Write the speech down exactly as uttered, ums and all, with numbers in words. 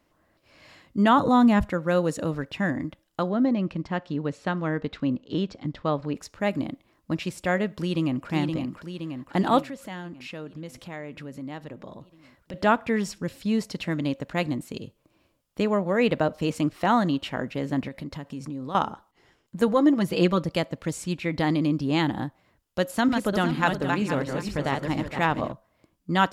Not long after Roe was overturned, a woman in Kentucky was somewhere between eight and twelve weeks pregnant when she started bleeding and cramping. Bleeding and, bleeding and cramping. An ultrasound showed miscarriage was inevitable, but doctors refused to terminate the pregnancy. They were worried about facing felony charges under Kentucky's new law. The woman was able to get the procedure done in Indiana, but some people don't have the resources for that kind of travel. Not